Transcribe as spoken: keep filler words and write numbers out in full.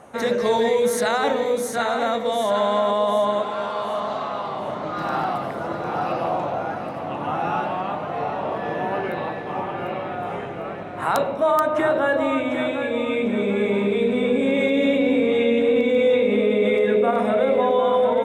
کوثر و صلوات حقا که قدیر بهر ما